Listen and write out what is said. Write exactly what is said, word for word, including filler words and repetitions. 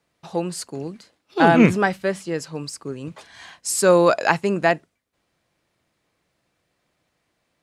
homeschooled. Um, mm-hmm. This is my first year's homeschooling. So I think that